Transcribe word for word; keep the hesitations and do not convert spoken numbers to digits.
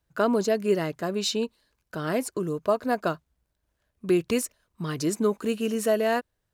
म्हाका म्हज्या गिरायकाविशीं कांयच उलोवपाक नाका. बेठीच म्हाजीच नोकरी गेली जाल्यार?